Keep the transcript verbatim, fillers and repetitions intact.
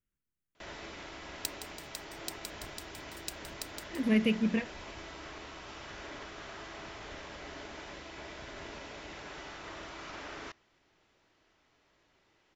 Vai ter que ir pra.